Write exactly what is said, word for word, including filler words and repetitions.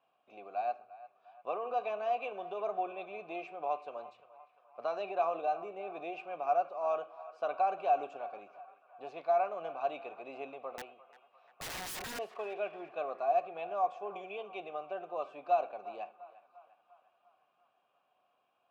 के लिए बुलाया था। वरुण का कहना है कि इन मुद्दों पर बोलने के लिए देश में बहुत से मंच है। बता दें कि राहुल गांधी ने विदेश में भारत और सरकार की आलोचना करी थी, जिसके कारण उन्हें भारी किरकिरी झेलनी पड़ रही है। उन्होंने इसको लेकर ट्वीट कर बताया कि मैंने ऑक्सफोर्ड यूनियन के निमंत्रण को अस्वीकार कर दिया है।